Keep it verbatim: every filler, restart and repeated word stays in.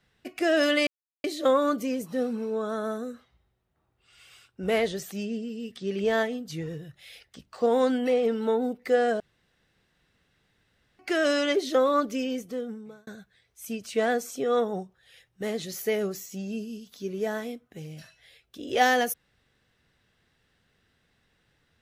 que les gens disent de moi. Mais je sais qu'il y a un Dieu qui connaît mon cœur. Que les gens disent de ma situation. Mais je sais aussi qu'il y a un Père qui a la